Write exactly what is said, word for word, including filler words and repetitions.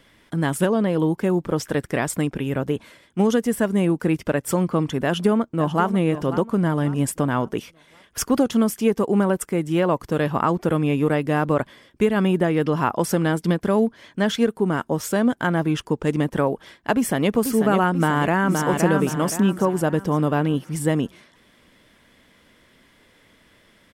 Na zelenej lúke uprostred krásnej prírody. Môžete sa v nej ukryť pred slnkom či dažďom, no hlavne je to dokonalé miesto na oddych. V skutočnosti je to umelecké dielo, ktorého autorom je Juraj Gábor. Pyramída je dlhá osemnásť metrov, na šírku má osem a na výšku päť metrov. Aby sa neposúvala, má rám z oceľových nosníkov zabetónovaných v zemi.